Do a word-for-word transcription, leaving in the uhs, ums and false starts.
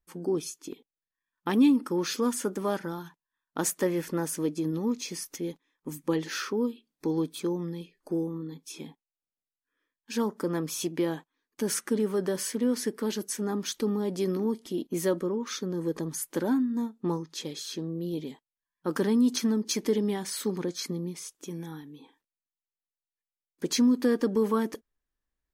в гости. А нянька ушла со двора, оставив нас в одиночестве в большой полутемной комнате. Жалко нам себя, тоскливо до слез, и кажется нам, что мы одиноки и заброшены в этом странно молчащем мире, ограниченном четырьмя сумрачными стенами. Почему-то это бывает